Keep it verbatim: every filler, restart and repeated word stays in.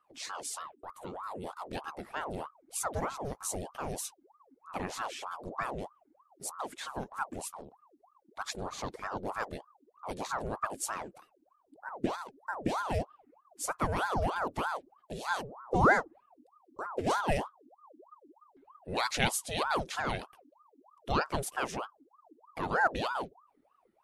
Часа, купание, обеда, дыхание, судорожно заикаясь, дрожащими губами, сбивчивым воплеском, точнейшей головами, надежавного пациента. Убей, убей! Сатана, убей! Я, убей! Убей! Нечестивый человек! Я там скажу, кого убил?